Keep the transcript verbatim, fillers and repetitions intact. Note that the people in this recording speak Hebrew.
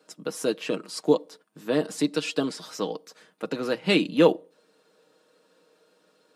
בסט של סקווט, ועשית שתים עשרה חזרות, ואתה כזה, היי, יו.